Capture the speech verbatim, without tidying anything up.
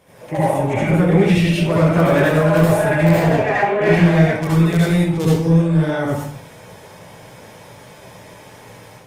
Quindi unici C cinquantanove devono essere in collegamento con